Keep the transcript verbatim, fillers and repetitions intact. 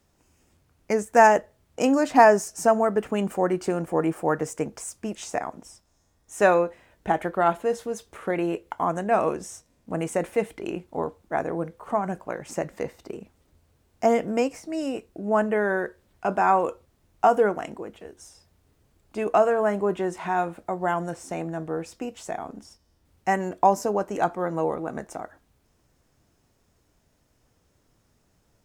is that English has somewhere between forty-two and forty-four distinct speech sounds. So Patrick Rothfuss was pretty on the nose when he said fifty, or rather when Chronicler said fifty. And it makes me wonder about other languages. Do other languages have around the same number of speech sounds? And also what the upper and lower limits are.